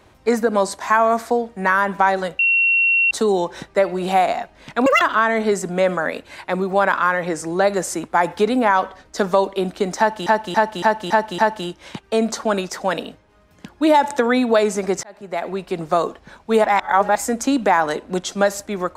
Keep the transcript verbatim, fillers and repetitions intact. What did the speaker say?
is the most powerful, nonviolent tool that we have. And we want to honor his memory, and we want to honor his legacy by getting out to vote in Kentucky, Kentucky, Kentucky, Kentucky, Kentucky in twenty twenty. We have three ways in Kentucky that we can vote. We have our absentee ballot, which must be recorded